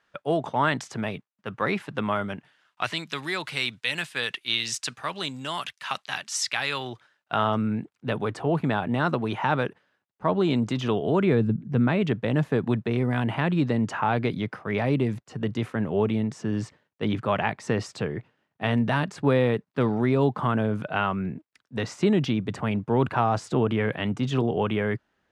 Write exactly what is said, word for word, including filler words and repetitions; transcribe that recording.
all clients to meet the brief at the moment. I think the real key benefit is to probably not cut that scale um, that we're talking about. Now that we have it, probably in digital audio, the, the major benefit would be around how do you then target your creative to the different audiences that you've got access to. And that's where the real kind of um, the synergy between broadcast audio and digital audio